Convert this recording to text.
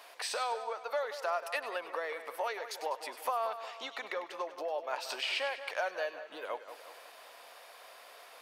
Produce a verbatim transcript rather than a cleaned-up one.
So, at the very start, in Limgrave, before you explore too far, you can go to the War Master's shack, and then, you know,